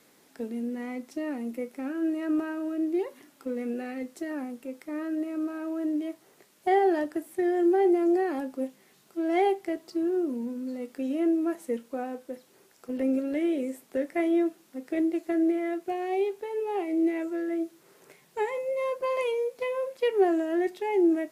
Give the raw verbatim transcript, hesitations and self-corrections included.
Kulina chanke kanya maundia, kulina chanke kanya maundia. Ela kusur manyangagwe, kuleka tum, leku yen masir kwape. Kulingilis to kayum, makundi kanya bai ben manya bling. Manya bling, jam chirmala le train